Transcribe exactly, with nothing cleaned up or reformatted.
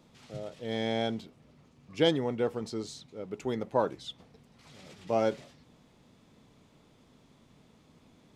uh, and genuine differences uh, between the parties. Uh, but